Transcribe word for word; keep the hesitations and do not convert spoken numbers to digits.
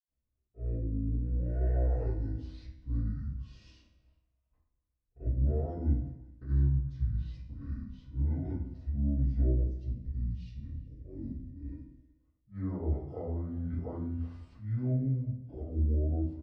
a lot of space, a lot of empty space, and it like throws off the pacing quite a bit. Yeah, I I feel that a lot of